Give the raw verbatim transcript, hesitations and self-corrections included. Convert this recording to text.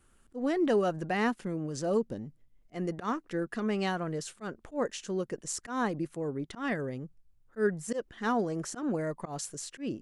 The window of the bathroom was open, and the doctor, coming out on his front porch to look at the sky before retiring, heard Zip howling somewhere across the street.